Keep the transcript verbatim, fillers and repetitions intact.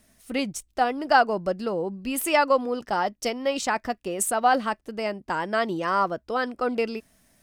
Fridge ತಣ್ಣಗಾಗೋ ಬದ್ಲು ಬಿಸಿಯಾಗೋ ಮೂಲ್ಕ ಚೆನ್ನೈ ಶಾಖಕ್ಕೆ ಸವಾಲ್ ಹಾಕ್ತದೆ ಅಂತ ನಾನ್ ಯಾವತ್ತೂ ಅನ್ಕೊಂಡಿರ್ಲಿಲ್ಲ.